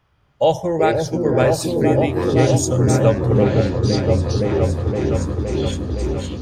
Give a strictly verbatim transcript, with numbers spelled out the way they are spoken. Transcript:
Auerbach supervised Friedrich Jackson's doctoral work.